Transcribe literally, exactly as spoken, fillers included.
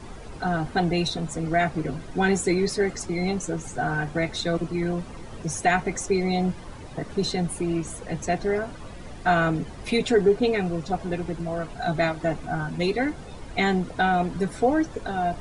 uh, foundations in Rapido. One is the user experience, as uh, Greg showed you, the staff experience, efficiencies, et cetera. Um, future looking, and we'll talk a little bit more about that uh, later. And um, the fourth uh,